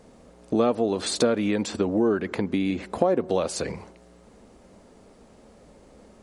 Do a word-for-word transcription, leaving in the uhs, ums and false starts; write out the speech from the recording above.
level of study into the Word, it can be quite a blessing.